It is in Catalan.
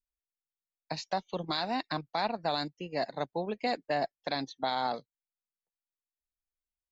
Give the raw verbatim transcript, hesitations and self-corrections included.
Està formada en part de l'antiga República de Transvaal.